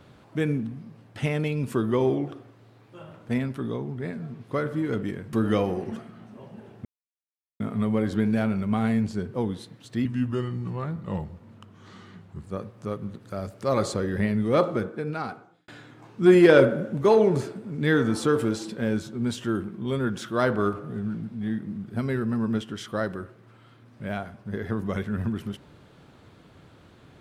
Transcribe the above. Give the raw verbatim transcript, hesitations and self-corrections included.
been panning for gold? Pan for gold? Yeah, quite a few of you for gold. No, nobody's been down in the mines. That, oh, Steve, you been in the mine? Oh, I thought, thought, I thought I saw your hand go up, but did not. The uh, gold near the surface, as Mister Leonard Schreiber, you, how many remember Mister Schreiber? Yeah, everybody remembers Mister